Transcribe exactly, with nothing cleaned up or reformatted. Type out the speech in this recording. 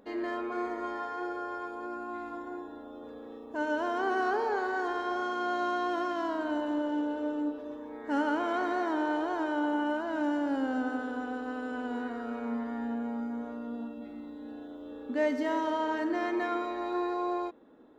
गजाननं